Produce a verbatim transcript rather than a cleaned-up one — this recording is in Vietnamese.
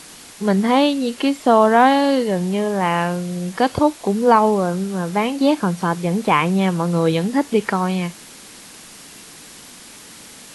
Mình thấy như cái show đó gần như là kết thúc cũng lâu rồi mà bán vé concert vẫn chạy nha, mọi người vẫn thích đi coi nha.